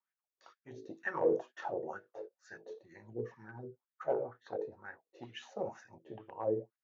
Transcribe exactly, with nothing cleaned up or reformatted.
"It's the Emerald Talent," said the Englishman, "perhaps that he may teach something to the boy."